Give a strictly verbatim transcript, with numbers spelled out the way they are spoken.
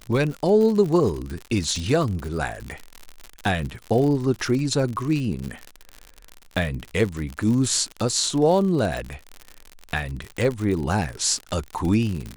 When all the world is young, lad, and all the trees are green, and every goose a swan, lad, and every lass a queen.